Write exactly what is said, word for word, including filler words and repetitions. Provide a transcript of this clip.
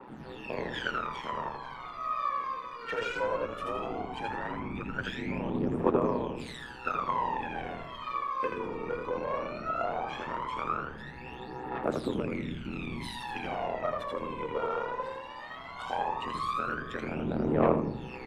چشمان تو که رنگ پشیمانی خداست در آینه بدون گمان آشنا شود. از تو بعیدیست قیامت کنی و بعد خاکستر جهنمیان